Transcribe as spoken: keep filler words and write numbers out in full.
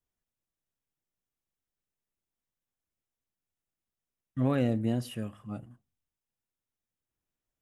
Oui, bien sûr. Ouais.